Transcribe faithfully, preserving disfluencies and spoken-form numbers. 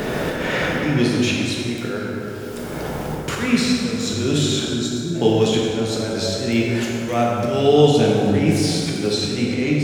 He was the chief speaker. Priest of Zeus, whose temple was just outside the city, brought bulls and wreaths to the city gates.